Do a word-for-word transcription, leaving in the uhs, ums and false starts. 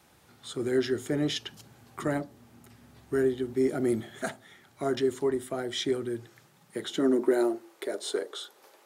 So there's your finished cramp, ready to be, I mean, R J forty-five shielded external ground Cat six.